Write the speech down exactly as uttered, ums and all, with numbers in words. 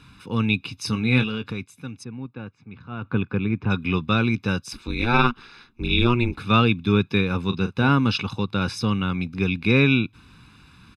עוני קיצוני על רקע הצטמצמות הצמיחה הכלכלית הגלובלית הצפויה, מיליונים כבר איבדו את עבודתם, השלכות האסון המתגלגל,